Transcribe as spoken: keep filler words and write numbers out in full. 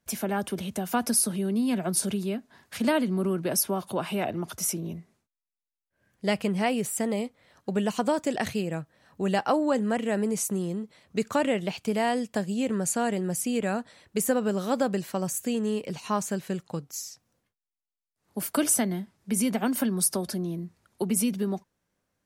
الاحتفالات والهتافات الصهيونية العنصرية خلال المرور بأسواق وأحياء المقدسيين. لكن هاي السنة وباللحظات الأخيرة ولأول مرة من سنين بيقرر الاحتلال تغيير مسار المسيرة بسبب الغضب الفلسطيني الحاصل في القدس. وفي كل سنة بيزيد عنف المستوطنين وبيزيد بمق...